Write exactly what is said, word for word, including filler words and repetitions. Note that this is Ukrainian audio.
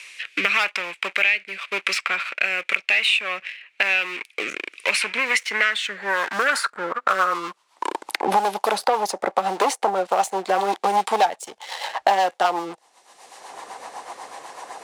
багато в попередніх випусках про те, що особливості нашого мозку, вони використовуються пропагандистами, власне, для маніпуляцій. Там